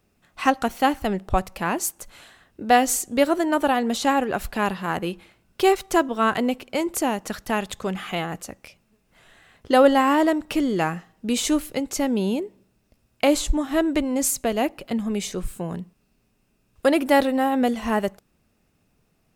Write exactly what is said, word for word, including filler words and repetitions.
حلقة الثالثة من البودكاست. بس بغض النظر عن المشاعر والأفكار هذه، كيف تبغى أنك أنت تختار تكون حياتك؟ لو العالم كله بيشوف أنت مين، إيش مهم بالنسبة لك أنهم يشوفون؟ ونقدر نعمل هذا